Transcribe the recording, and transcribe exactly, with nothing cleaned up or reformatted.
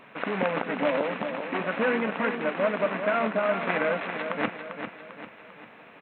A few moments ago, he was appearing in person at Warner Brothers downtown theater.